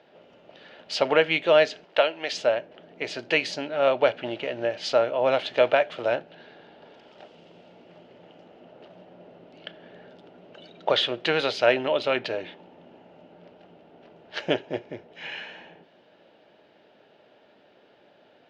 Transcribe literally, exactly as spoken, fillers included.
So whatever you guys, don't miss that. It's a decent uh, weapon you get in there, so I will have to go back for that. I shall do as I say, not as I do.